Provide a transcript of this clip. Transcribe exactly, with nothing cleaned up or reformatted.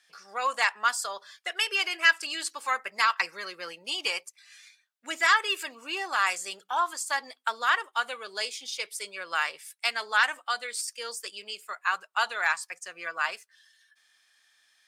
grow that muscle that maybe I didn't have to use before, but now I really, really need it. Without even realizing, all of a sudden, a lot of other relationships in your life and a lot of other skills that you need for other aspects of your life